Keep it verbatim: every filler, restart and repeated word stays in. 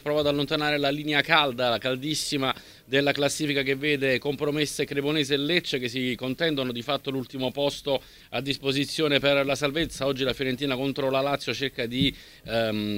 Prova ad allontanare la linea calda, la caldissima della classifica che vede compromesse Cremonese e Lecce che si contendono di fatto l'ultimo posto a disposizione per la salvezza. Oggi la Fiorentina contro la Lazio cerca di ehm,